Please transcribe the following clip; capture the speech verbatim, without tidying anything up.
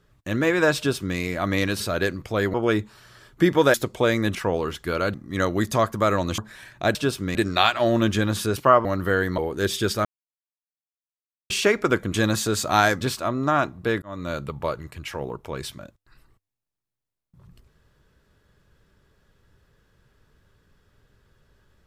And maybe that's just me. I mean, it's I didn't play probably people that's to playing the controller's good. I, you know, we've talked about it on the show. I just me did not own a Genesis. Probably one very much. It's just I'm, the shape of the Genesis. I just I'm not big on the the button controller placement.